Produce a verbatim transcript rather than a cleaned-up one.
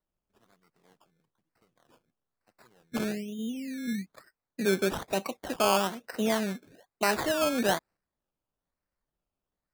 음. 근데 이게 진짜 커피가 그냥 마시는 게